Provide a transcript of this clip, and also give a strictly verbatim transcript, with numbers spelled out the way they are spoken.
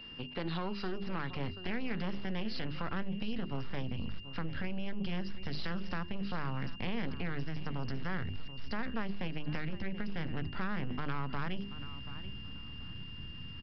Then Whole Foods Market. They're your destination for unbeatable savings, from premium gifts to show-stopping flowers and irresistible desserts. Start by saving thirty-three percent with Prime on all body